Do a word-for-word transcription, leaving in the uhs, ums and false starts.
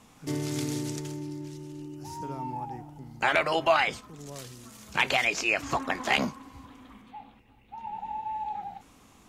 I don't know, boys. Why can't I see a fucking thing?